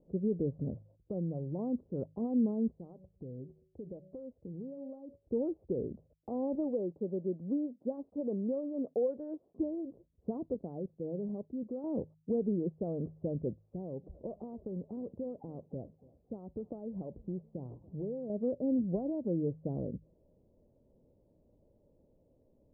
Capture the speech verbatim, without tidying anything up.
of your business. From the launch your online shop stage to the first real-life store stage, all the way to the did we just hit a million orders stage, Shopify is there to help you grow. Whether you're selling scented soap or offering outdoor outfits, Shopify helps you sell wherever and whatever you're selling.